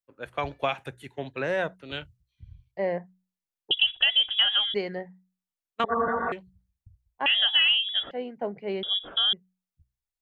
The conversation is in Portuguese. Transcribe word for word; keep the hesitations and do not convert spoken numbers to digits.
Vai ficar um quarto aqui completo, né? É. D, né? Não. Ah, então, que aí...